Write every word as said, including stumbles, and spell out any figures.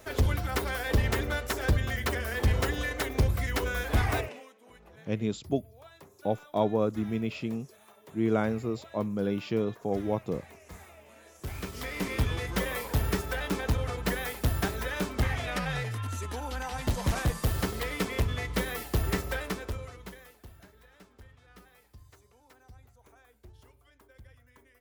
And he spoke of our diminishing reliance on Malaysia for water.